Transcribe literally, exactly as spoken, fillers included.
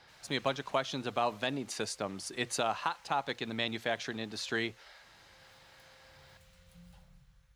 Asked me a bunch of questions about vending systems. It's a hot topic in the manufacturing industry.